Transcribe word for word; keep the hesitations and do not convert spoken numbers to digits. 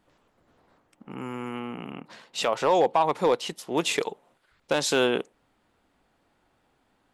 嗯，小时候我爸会陪我踢足球，但是